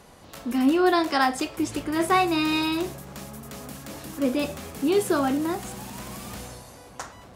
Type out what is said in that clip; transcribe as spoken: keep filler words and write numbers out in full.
概要欄からチェックしてくださいね。これでニュース終わります。